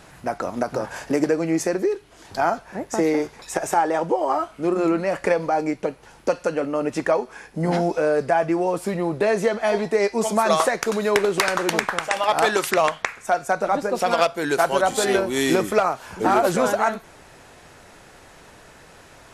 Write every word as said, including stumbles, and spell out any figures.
d'accord d'accord léegi da nga ñuy servir ah c'est ça, ça a l'air bon ah nuru na lu neex crème baa ngi toj toj tojol noonu ci kaw ñu daal di woo suñu deuxième invité Ousmane Seck mu ñëw rejoindre ñu. Ça me rappelle le flan. ça ça te rappelle ça me rappelle le flan. Ça te rappelle le flan ah juste